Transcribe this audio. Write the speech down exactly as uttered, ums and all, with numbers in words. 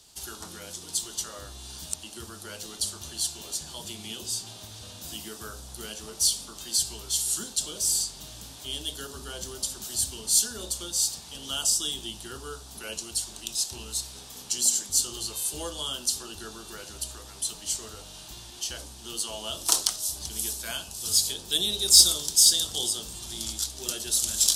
Gerber graduates, which are the Gerber graduates for preschoolers Healthy Meals, the Gerber graduates for preschoolers Fruit Twists, and the Gerber graduates for preschoolers Cereal Twist, and lastly the Gerber graduates for preschoolers Juice Treats. So those are four lines for the Gerber graduates program, so be sure to check those all out. So you're going to get that, those kits. Then you're going to get some samples of the what I just mentioned.